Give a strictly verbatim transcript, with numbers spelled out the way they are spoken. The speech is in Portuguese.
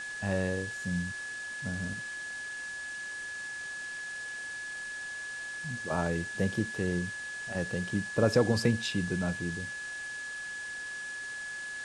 É, sim. Aham. Vai, tem que ter. É, tem que trazer algum sentido na vida.